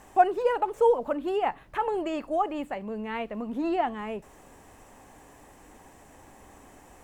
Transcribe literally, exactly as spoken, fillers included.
คนเหี้ยต้องสู้กับคนเหี้ยถ้ามึงดีกูก็ดีใส่มึงไงแต่มึงเหี้ยไง